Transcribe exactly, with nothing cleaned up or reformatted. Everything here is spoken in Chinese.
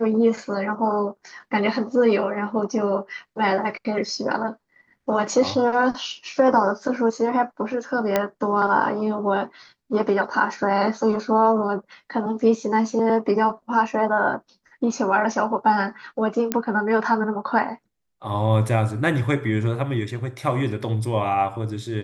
有意思，然后感觉很自由，然后就买来开始学了。我其实哦摔倒的次数其实还不是特别多了，因为我也比较怕摔，所以说我可能比起那些比较不怕摔的一起玩儿的小伙伴，我进步可能没有他们那么快。哦，这样子，那你会比如说他们有些会跳跃的动作啊，或者是